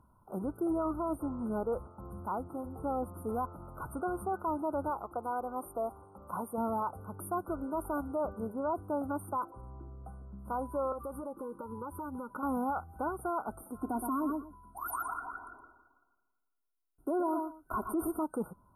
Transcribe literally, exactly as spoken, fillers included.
エヌピーオー 法人による体験教室や活動紹介などが行われまして、会場はたくさんの皆さんで賑わっていました。会場を訪れていた皆さんの声をどうぞお聞きください。では、葛飾区